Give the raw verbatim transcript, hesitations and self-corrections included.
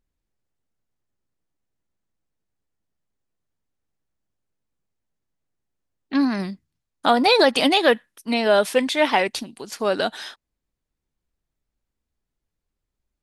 嗯，哦，那个点那个那个分支还是挺不错的。